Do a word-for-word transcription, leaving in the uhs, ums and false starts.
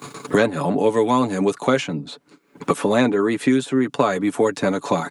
Rehnhelm overwhelmed him with questions, but Philander refused to reply before ten o'clock.